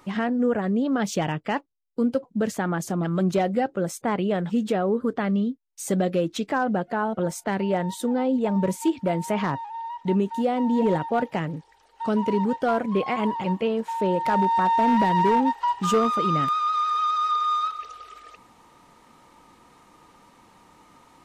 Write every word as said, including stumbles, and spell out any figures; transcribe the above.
nurani masyarakat, untuk bersama-sama menjaga pelestarian hijau hutani, sebagai cikal bakal pelestarian sungai yang bersih dan sehat. Demikian dilaporkan kontributor D N N T V Kabupaten Bandung, Jovina.